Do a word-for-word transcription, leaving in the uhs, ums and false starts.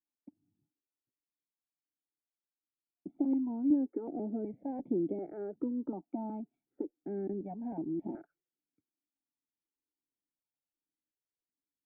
細妹約左我去沙田嘅亞公角街食晏飲下午茶